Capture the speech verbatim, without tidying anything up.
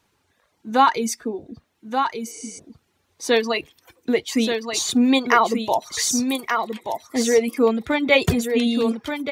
That is cool. That is cool. So it's like literally so it's like mint out of the box. Mint out of the box. It's really cool. And the print date is really cool. And the print date